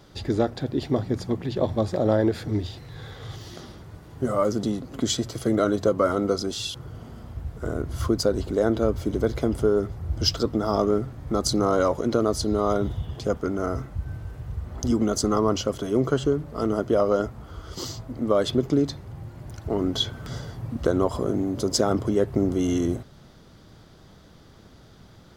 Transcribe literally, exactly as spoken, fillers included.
gesagt hat, ich mache jetzt wirklich auch was alleine für mich. Ja, also die Geschichte fängt eigentlich dabei an, dass ich äh, frühzeitig gelernt habe, viele Wettkämpfe bestritten habe, national, auch international. Ich habe in der Jugendnationalmannschaft der Jungköche eineinhalb Jahre war ich Mitglied und dennoch in sozialen Projekten wie